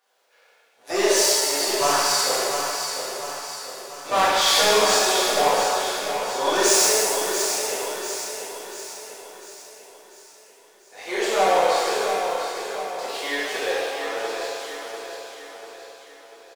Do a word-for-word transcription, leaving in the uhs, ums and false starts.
This is my my chosen one. Listen, listen, listen. Here's what I want to do to hear today.